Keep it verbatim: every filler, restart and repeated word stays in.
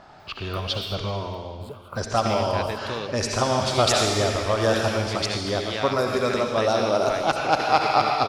Los que llevamos el perro estamos, estamos fastidiados, voy a dejarme fastidiar, por no decir otra palabra.